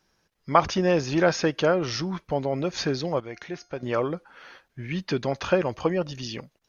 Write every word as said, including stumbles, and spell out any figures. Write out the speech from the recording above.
Martínez Vilaseca joue pendant neuf saisons avec l'Espanyol, huit d'entre elles en première division.